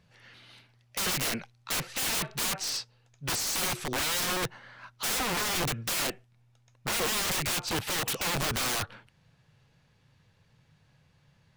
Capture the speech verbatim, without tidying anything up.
And again, I feel like that's the safe line. I'm willing to bet we already got some folks over there